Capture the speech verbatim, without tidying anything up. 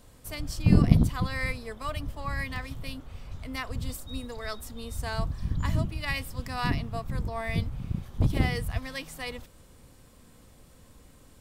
sent you and tell her you're voting for and everything, and that would just mean the world to me. So I hope you guys will go out and vote for Lauren, because I'm really excited.